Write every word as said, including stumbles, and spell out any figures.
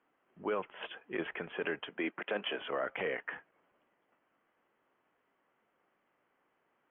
whilst is considered to be pretentious or archaic.